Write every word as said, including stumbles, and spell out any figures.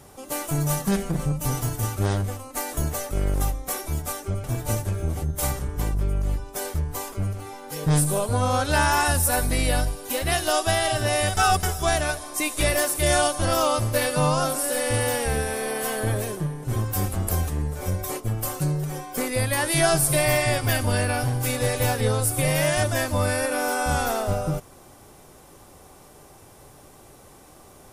Es como la sandía, tienes lo verde por fuera, si quieres que otro te goce. Pídele a Dios que me muera, pídele a Dios que me muera.